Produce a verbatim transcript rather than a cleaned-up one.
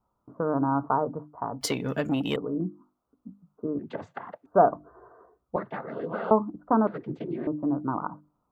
Sure enough, I just had to immediately do just that. So, worked out really well. It's kind of a continuation of my last